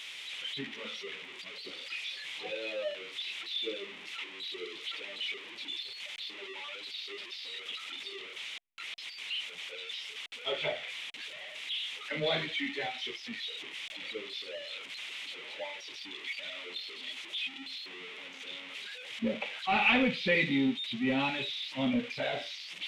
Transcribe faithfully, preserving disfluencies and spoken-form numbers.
Super frustrating with myself. Uh, so it was a downstroke, which is so wise, so it's okay. And why did you downstroke C-Sub? Because uh, the quantity of cows that we could choose to went down. Yeah, I, I would say to you, to be honest, on a test,